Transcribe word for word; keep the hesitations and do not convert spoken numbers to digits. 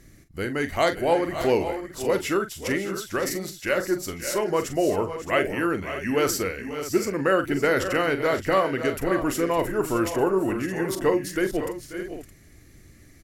They make high-quality clothing, sweatshirts, jeans, dresses, jackets, and so much more right here in the U S A. Visit American Giant dot com and get twenty percent off your first order when you use code STAPLETON.